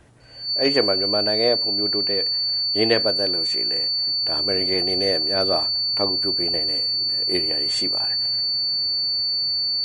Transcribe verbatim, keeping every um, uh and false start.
အဲ့ဒီမှာမြန်မာနိုင်ငံရဲ့ဖွံ့ဖြိုးတိုးတက်ရင်းနဲ့ပတ်သက်လို့ရှိလေဒါအမေရိကန်အနေနဲ့များစွာထောက်ကူပြုပေးနိုင်တဲ့ area တွေရှိပါတယ်